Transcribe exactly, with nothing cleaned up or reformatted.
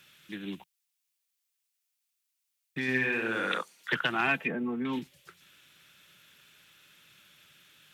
لازم نكون في قناعاتي أنه اليوم